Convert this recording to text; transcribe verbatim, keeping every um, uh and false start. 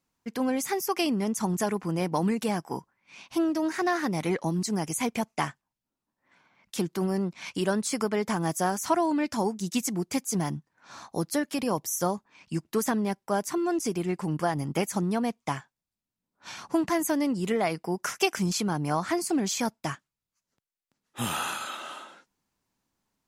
활동을 산속에 있는 정자로 보내 머물게 하고 행동 하나하나를 엄중하게 살폈다. 길동은 이런 취급을 당하자 서러움을 더욱 이기지 못했지만 어쩔 길이 없어 육도삼략과 천문지리를 공부하는 데 전념했다. 홍 판서는 이를 알고 크게 근심하며 한숨을 쉬었다. 하...